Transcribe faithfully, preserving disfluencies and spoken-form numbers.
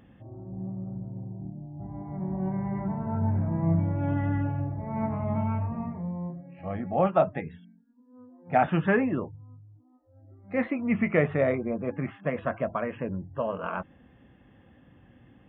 Soy vos, Dantes. ¿Qué ha sucedido? ¿Qué significa ese aire de tristeza que aparece en todas